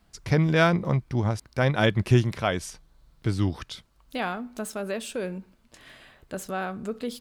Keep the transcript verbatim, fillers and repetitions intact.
kennenlernen und du hast deinen alten Kirchenkreis besucht. Ja, das war sehr schön. Das war wirklich